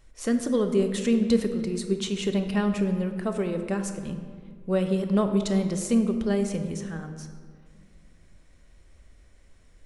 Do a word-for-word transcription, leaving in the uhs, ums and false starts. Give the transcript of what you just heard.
Sensible of the extreme difficulties which he should encounter in the recovery of Gascony, where he had not retained a single place in his hands,